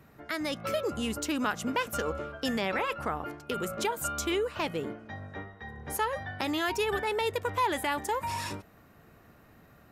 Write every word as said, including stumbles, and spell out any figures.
And they couldn't use too much metal in their aircraft. It was just too heavy. So, any idea what they made the propellers out of?